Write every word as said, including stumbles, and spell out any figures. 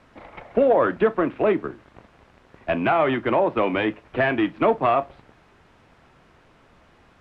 Four different flavors. And now you can also make candied snow pops